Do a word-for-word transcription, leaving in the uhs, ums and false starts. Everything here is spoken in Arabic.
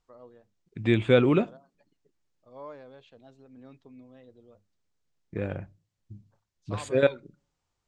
قوي يعني. دي الفئة الأولى. لا. اه يا باشا، نازله مليون تمنمية دلوقتي. يا بس صعبه هي قوي.